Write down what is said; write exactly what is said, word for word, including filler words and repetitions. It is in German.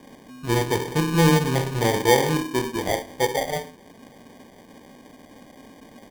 Neben Sydney und Melbourne sind die Hauptstädte